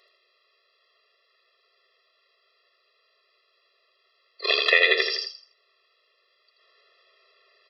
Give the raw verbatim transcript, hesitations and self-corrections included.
ممتاز.